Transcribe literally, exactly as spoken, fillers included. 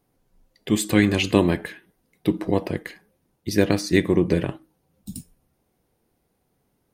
"Tu stoi nasz domek, tu płotek i zaraz jego rudera."